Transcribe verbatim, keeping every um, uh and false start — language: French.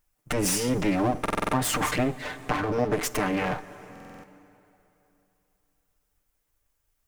des idéaux insufflés par le monde extérieur.